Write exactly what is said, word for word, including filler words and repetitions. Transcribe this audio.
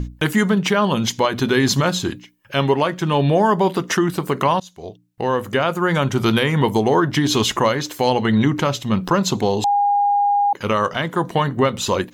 If you've been challenged by today's message and would like to know more about the truth of the gospel or of gathering unto the name of the Lord Jesus Christ following New Testament principles, at our Anchor Point website